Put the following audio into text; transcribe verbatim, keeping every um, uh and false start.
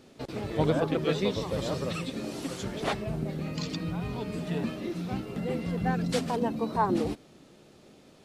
Mogę fotkę prosić? Oczywiście. Bardzo Pana kochamy.